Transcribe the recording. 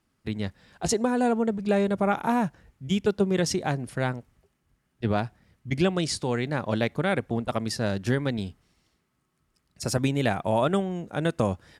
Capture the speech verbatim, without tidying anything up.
niya. As in, maalala mo na bigla yun na para, ah, dito tumira si Anne Frank. Diba? Biglang may story na. O like, kunwari, pumunta kami sa Germany. Sasabihin nila, o anong, ano to,